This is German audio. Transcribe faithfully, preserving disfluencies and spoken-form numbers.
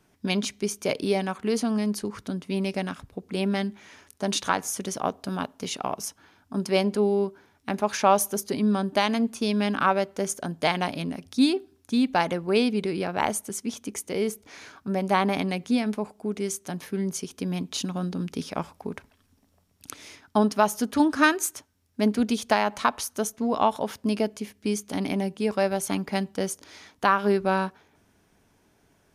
Mensch bist, der eher nach Lösungen sucht und weniger nach Problemen, dann strahlst du das automatisch aus. Und wenn du einfach schaust, dass du immer an deinen Themen arbeitest, an deiner Energie, die, by the way, wie du ja weißt, das Wichtigste ist. Und wenn deine Energie einfach gut ist, dann fühlen sich die Menschen rund um dich auch gut. Und was du tun kannst, wenn du dich da ertappst, dass du auch oft negativ bist, ein Energieräuber sein könntest, darüber